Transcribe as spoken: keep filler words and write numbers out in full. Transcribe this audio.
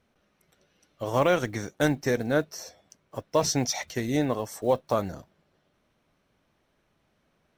Ɣriɣ deg Internet aṭas n teḥkayin ɣef waṭṭan-a.